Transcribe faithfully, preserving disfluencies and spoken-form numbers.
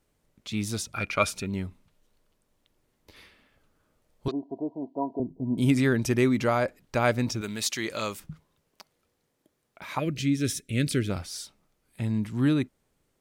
Jesus, I trust in you. Well, these petitions don't get any easier, and today we dry, dive into the mystery of how Jesus answers us and really